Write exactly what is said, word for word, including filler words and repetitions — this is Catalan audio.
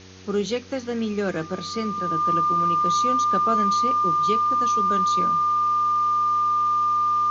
Projectes de millora per centre de telecomunicacions que poden ser objecte de subvenció.